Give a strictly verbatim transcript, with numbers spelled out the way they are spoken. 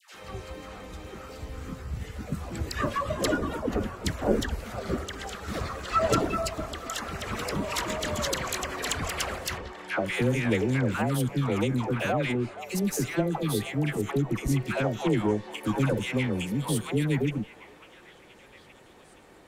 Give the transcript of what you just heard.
También tiene hermanos un movimiento imparable, en especial cuando siempre fue partícipe del apoyo y cooperación al mismo sueño de Britney.